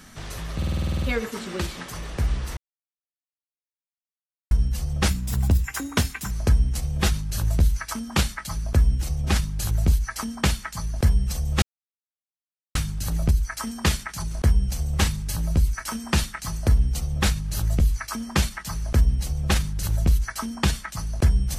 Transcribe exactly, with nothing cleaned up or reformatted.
Here's the situation.